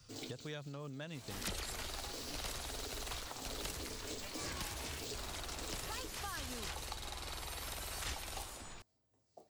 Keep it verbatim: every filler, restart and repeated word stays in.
Yet we have known many things. Right by you!